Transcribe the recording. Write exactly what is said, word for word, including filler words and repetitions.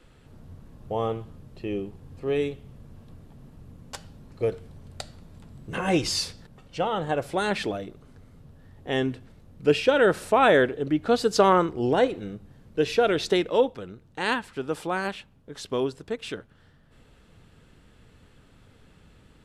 One, two, three. Good. Nice. John had a flashlight, and the shutter fired, and because it's on lighten, the shutter stayed open after the flash exposed the picture.